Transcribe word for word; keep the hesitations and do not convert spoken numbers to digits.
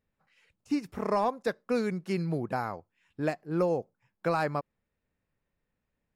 ที่พร้อมจะกลืนกินหมู่ดาวและโลกกลายมา